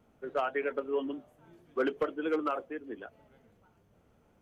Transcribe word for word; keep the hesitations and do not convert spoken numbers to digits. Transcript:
ആദ്യഘട്ടത്തിലൊന്നും വെളിപ്പെടുത്തലുകൾ നടത്തിയിരുന്നില്ല.